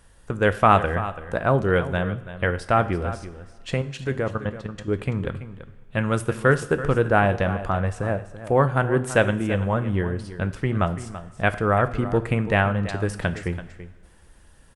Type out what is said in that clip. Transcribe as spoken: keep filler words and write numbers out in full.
of their father, the elder of them, Aristobulus, changed the government into a kingdom, and was the first that put a diadem upon his head, four hundred seventy and one years and three months after our people came down into this country.